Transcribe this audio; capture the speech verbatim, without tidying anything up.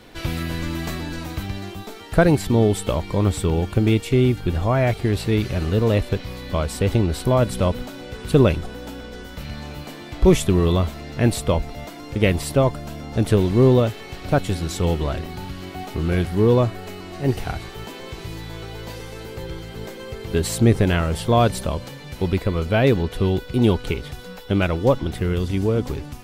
Cutting small stock on a saw can be achieved with high accuracy and little effort by setting the slide stop to length. Push the ruler and stop against stock until the ruler touches the saw blade. Remove the ruler and cut. The Smith and Arrow slide stop will become a valuable tool in your kit, no matter what materials you work with.